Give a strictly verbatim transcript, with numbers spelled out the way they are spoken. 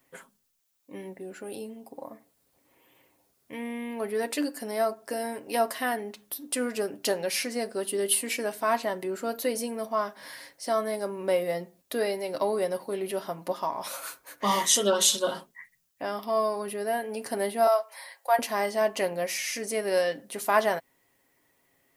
嗯，比如说英国。嗯，我觉得这个可能要跟要看，就是整整个世界格局的趋势的发展。比如说最近的话，像那个美元对那个欧元的汇率就很不好。哦，是的，是的。然后我觉得你可能需要观察一下整个世界的就发展。